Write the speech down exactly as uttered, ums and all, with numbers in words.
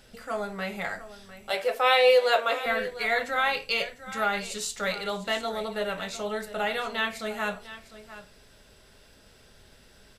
curling my hair. Like if I let my hair air dry, it dries just straight. It'll bend a little bit at my shoulders, but I don't naturally have